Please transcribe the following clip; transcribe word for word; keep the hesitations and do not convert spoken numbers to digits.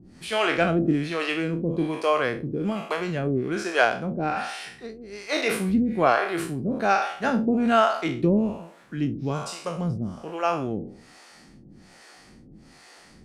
télévision les gars avec télévision j'ai vu nous compte compte rek man pa be nyawo le c'est bien donc et des fous vini quoi et des fous donc ya un peu na et donc les doigts ti pa pense dans on la wo